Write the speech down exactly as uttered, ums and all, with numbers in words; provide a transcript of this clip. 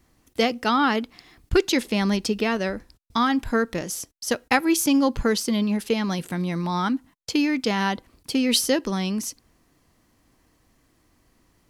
that God put your family together on purpose. So every single person in your family, from your mom to your dad to your siblings,